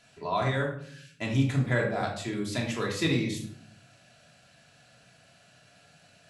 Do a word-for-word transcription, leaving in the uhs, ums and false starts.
law here, and he compared that to sanctuary cities